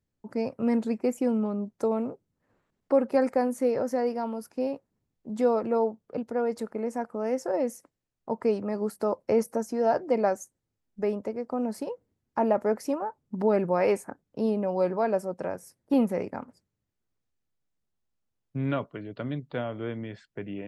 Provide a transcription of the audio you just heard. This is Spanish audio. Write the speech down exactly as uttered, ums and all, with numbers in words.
que me enriqueció un montón porque alcancé, o sea, digamos que yo lo, el provecho que le saco de eso es, ok, me gustó esta ciudad de las veinte que conocí, a la próxima vuelvo a esa y no vuelvo a las otras quince digamos. No, pues yo también te hablo de mi experiencia